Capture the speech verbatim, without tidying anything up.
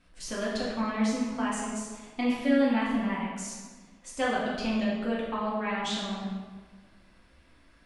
Priscilla took honors in classics and Phil in mathematics. Stella obtained a good all-round showing.